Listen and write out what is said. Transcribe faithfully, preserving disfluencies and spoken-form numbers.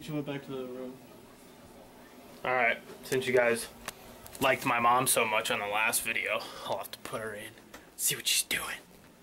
She went back to the room. Alright, since you guys liked my mom so much on the last video, I'll have to put her in. See what she's doing.